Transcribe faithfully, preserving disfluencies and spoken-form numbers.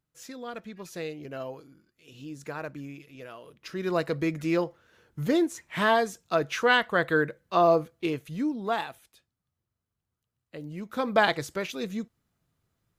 see a lot of people saying, you know, he's got to be, you know, treated like a big deal. Vince has a track record of if you left and you come back, especially if you